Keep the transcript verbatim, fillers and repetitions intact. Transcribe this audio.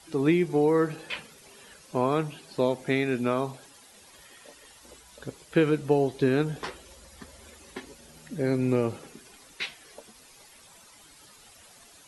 the lee board on. It's all painted now. Got the pivot bolt in. And the